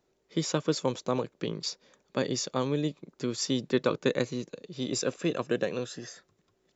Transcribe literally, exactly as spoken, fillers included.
he suffers from stomach pains but is unwilling to see the doctor as he he is afraid of the diagnosis